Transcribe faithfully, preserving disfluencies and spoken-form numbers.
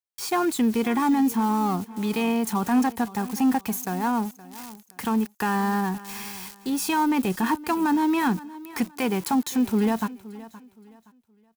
시험 준비를 하면서 미래에 저당 잡혔다고 생각했어요. 그러니까 이 시험에 내가 합격만 하면 그때 내 청춘 돌려받